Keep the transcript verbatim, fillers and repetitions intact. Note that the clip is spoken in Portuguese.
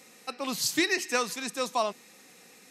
pelos filisteus, os filisteus falam,